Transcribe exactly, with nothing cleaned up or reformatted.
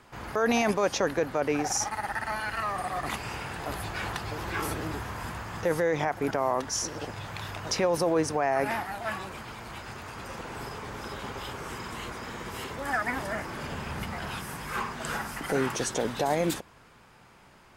Bernie and Butch are good buddies. They're very happy dogs. Tails always wag. They just are dying for